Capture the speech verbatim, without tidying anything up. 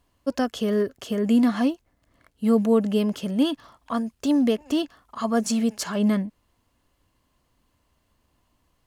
यो त खेल खेल्दिनँ है। यो बोर्ड गेम खेल्ने अन्तिम व्यक्ति अब जीवित छैनन्।